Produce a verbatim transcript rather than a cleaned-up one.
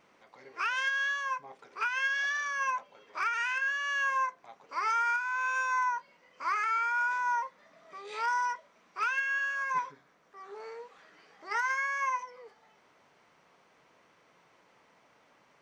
माफ कर दे, माफ कर दे, माफ कर दे।